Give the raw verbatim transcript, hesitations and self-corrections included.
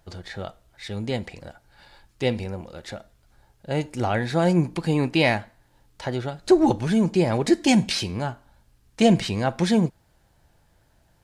摩托车是用电瓶的，电瓶的摩托车。哎，老人说，哎，你不可以用电啊。他就说，这我不是用电，我这电瓶啊，电瓶啊，不是用。